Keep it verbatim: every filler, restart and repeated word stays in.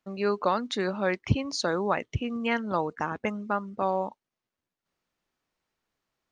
仲要趕住去天水圍天恩路打乒乓波